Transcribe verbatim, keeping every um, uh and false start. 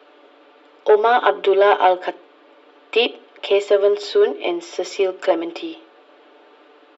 Omar Abdullah Al-Khatib, Kesavan Soon, and Cecil Clementi.